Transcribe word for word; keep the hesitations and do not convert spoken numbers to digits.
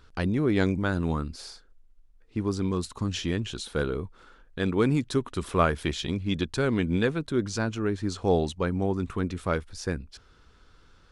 I knew a young man once. He was a most conscientious fellow, and when he took to fly fishing, he determined never to exaggerate his hauls by more than twenty-five percent.